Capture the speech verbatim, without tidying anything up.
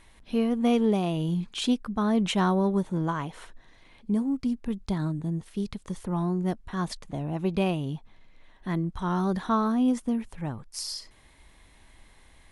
Here they lay, cheek by jowl with life, no deeper down than the feet of the throng that passed there every day, and piled high as their throats.